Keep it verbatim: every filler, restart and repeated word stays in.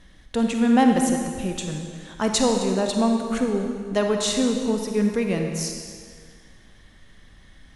"Don't you remember," said the patron, "I told you that among the crew there were two Corsican brigands?"